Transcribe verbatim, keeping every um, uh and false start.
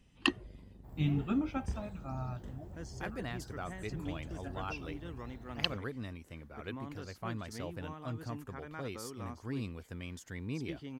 In römischer Zeit war I've been asked about Bitcoin a lot lately. I haven't written anything about it because I find myself in an uncomfortable place in agreeing with the mainstream media.